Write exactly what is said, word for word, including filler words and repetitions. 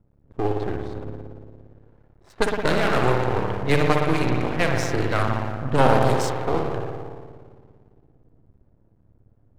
tvåtusen. Stötta gärna vår podd genom att gå in på hemsidan Dagens podd.